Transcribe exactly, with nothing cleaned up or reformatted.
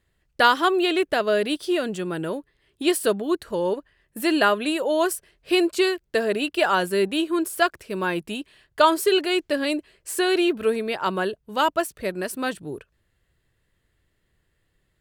تاہم، ییٚلہِ توٲریخی انجمنو یہِ ثوٚبوٗت ہوو زِ لاولی اوس ہندچہِ تحریک آزٲدی ہُنٛد سخت حمایتی، کونسل گٔیۍ تہنٛدۍ سٲری برٛونٛہِم عمل واپس پھِرنس مجبوٗر۔